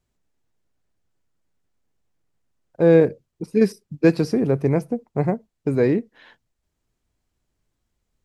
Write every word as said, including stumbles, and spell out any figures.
Eh, sí, es- de hecho sí, la atinaste. Ajá, desde ahí.